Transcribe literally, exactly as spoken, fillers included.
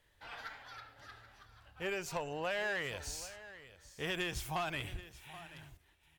It is hilarious. It is funny.